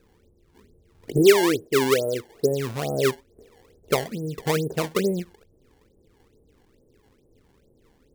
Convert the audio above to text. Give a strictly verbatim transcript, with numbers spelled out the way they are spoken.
Here is the uh, Shanghai Fountain Pen Company.